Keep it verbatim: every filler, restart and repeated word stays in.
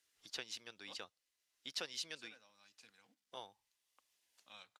이천이십 년도 어? 이전. 이천이십 년도 이... 나온 아이템이라고? 어. 아